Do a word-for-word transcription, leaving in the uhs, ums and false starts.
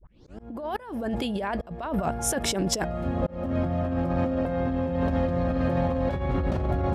ગૌરવવંતી યાદ અપાવવા સક્ષમ છે।